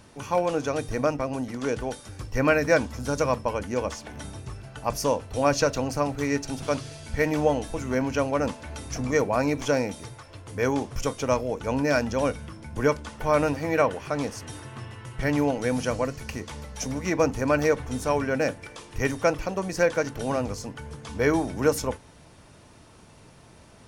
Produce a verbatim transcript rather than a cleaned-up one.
하원 의장의 대만 방문 이후에도 대만에 대한 군사적 압박을 이어갔습니다. 앞서 동아시아 정상회의에 참석한 페니웡 호주 외무장관은 중국의 왕이 부장에게 매우 부적절하고 영내 안정을 무력화하는 행위라고 항의했습니다. 페니웡 외무장관은 특히 중국이 이번 대만 해협 군사훈련에 대륙간 탄도미사일까지 동원한 것은 매우 우려스럽고